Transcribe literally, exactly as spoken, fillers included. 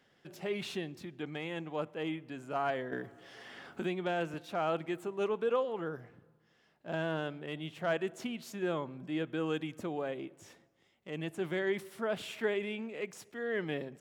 Invitation to demand what they desire. I think about as a child gets a little bit older, um, and you try to teach them the ability to wait. And it's a very frustrating experiment